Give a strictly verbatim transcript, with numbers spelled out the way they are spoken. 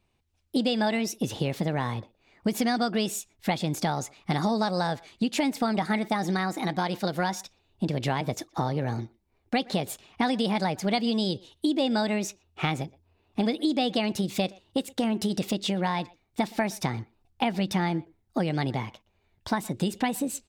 eBay Motors is here for the ride. With some elbow grease, fresh installs, and a whole lot of love, you transformed one hundred thousand miles and a body full of rust into a drive that's all your own. Brake kits, L E D headlights, whatever you need, eBay Motors has it. And with eBay Guaranteed Fit, it's guaranteed to fit your ride the first time, every time, or your money back. Plus, at these prices,